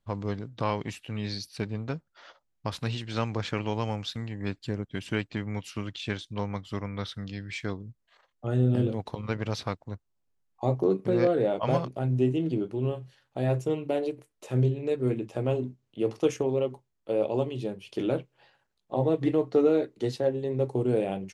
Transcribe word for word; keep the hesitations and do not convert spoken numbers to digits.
Ha böyle daha üstünü istediğinde aslında hiçbir zaman başarılı olamamışsın gibi bir etki yaratıyor. Sürekli bir mutsuzluk içerisinde olmak zorundasın gibi bir şey oluyor. Aynen Yani öyle. o konuda biraz haklı. Haklılık payı Ve var ya. ama Ben hani dediğim gibi bunu hayatının bence temeline böyle temel yapı taşı olarak e, alamayacağım fikirler. Ama bir noktada geçerliliğini de koruyor yani.